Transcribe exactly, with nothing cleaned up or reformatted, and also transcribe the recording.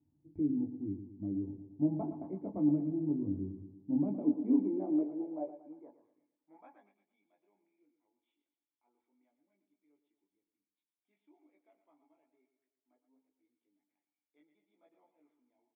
pimo kuwe mayom. Mombasa e kapang maduong maluon duto. Mombasa okio gi nam maduong mar India. Mombasa nigi ji madirom milion auchiel, alufu mia ang'wen gi piero ochiko gi abich. Kisumu e kar pango mar adek maduong' e piny Kenya kae. En gi ji madirom elufu mia